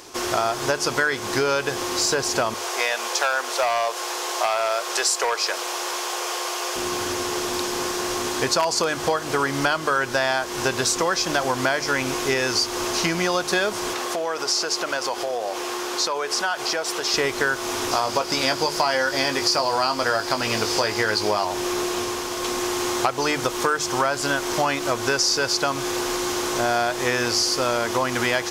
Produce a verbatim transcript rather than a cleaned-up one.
Uh, that's a very good system in terms of uh, distortion. It's also important to remember that the distortion that we're measuring is cumulative for the system as a whole. So it's not just the shaker, uh, but the amplifier and accelerometer are coming into play here as well. I believe the first resonant point of this system uh, is uh, going to be actually